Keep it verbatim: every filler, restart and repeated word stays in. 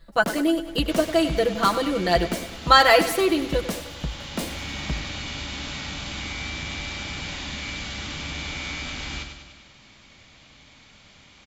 పక్కనే ఇటుపక్క ఇద్దరు భామలు ఉన్నారు. మా రైట్ సైడ్ ఇంట్లో